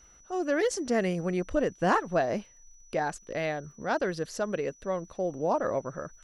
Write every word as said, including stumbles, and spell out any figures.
Oh, there isn't any when you put it that way, gasped Anne, rather as if somebody had thrown cold water over her.